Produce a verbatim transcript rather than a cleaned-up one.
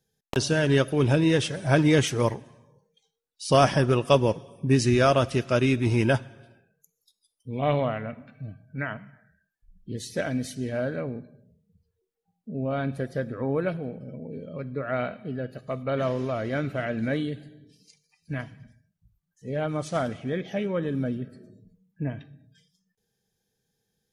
السائل يقول: هل هل يشعر صاحب القبر بزيارة قريبه له؟ الله أعلم. نعم، يستأنس بهذا و... وأنت تدعو له، والدعاء إذا تقبله الله ينفع الميت. نعم، فيها مصالح للحي وللميت. نعم.